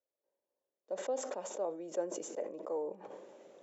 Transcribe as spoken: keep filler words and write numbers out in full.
The first cluster of reasons is technical